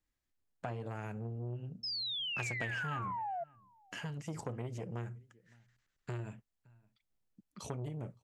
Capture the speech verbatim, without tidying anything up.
ไปร้านอาจจะไปห้างห้างที่คนไม่ได้เยอะมากอ่าคนที่แบบ